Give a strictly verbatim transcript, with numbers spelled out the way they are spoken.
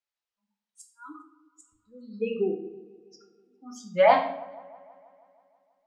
de l'ego. On considère